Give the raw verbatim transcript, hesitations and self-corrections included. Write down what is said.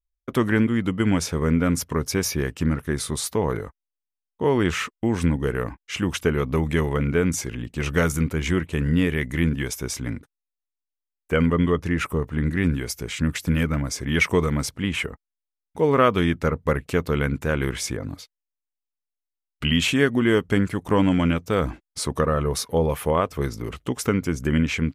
To grindų įdubimuose vandens procesija akimirkai sustojo, kol iš užnugario šliūkštelėjo daugiau vandens ir lyg išgąsdinta žiurkė nėrė grindjuostės link. Ten vanduo tryško aplink grindjuostę, šniukštinėdamas ir ieškodamas plyšio, kol rado jį tarp parketo lentelių ir sienos. Plyšyje gulėjo penkių kronų moneta su karaliaus Olafo atvaizdu ir tūkstantis devyni šimtai